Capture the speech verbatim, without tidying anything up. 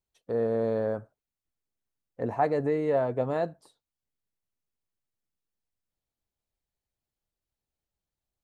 آه، الحاجة دي جماد؟